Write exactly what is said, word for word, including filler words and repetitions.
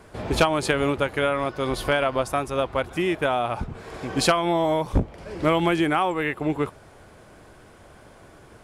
Diciamo si è venuta a creare un'atmosfera abbastanza da partita, diciamo me lo immaginavo perché comunque